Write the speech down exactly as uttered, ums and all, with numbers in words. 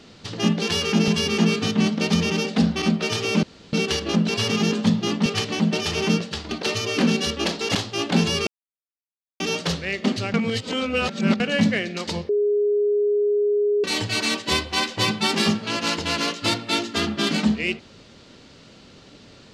Me gusta mucho la merengue, no puedo.